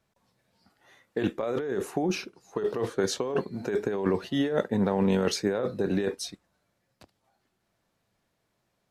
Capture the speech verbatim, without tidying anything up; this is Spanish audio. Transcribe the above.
El padre de Fuchs fue profesor de teología en la Universidad de Leipzig.